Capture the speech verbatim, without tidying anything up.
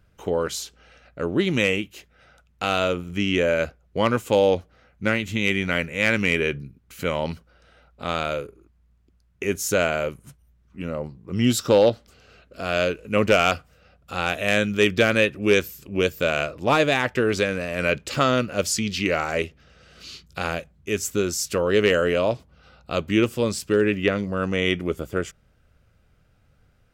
of course, a remake of the uh, wonderful nineteen eighty-nine animated film. Uh, it's, uh, you know, a musical, uh, no duh. Uh, and they've done it with with uh, live actors and, and a ton of C G I. Uh, it's the story of Ariel, a beautiful and spirited young mermaid with a thirst